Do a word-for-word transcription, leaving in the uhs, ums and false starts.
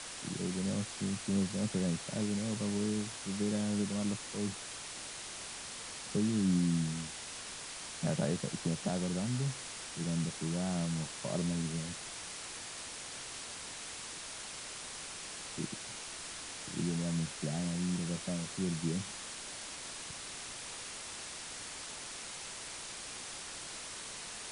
Y ahí tenemos que, que nos tenemos que organizar de nuevo para poder volver a retomar los hobbies. Oye, y la otra vez que me estaba acordando de cuando jugábamos Fortnite, weón. Sí, y teníamos un plan ahí, lo pasábamos súper bien.